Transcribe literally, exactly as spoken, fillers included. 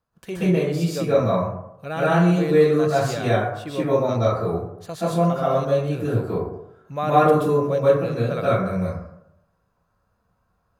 थैनायनि सिगाङाव रानि वेलुनासिया शिबगंगाखौ सासन खालामनायनि गोहोखौ मारुथु फंबायफोरनो होलांदोंमोन।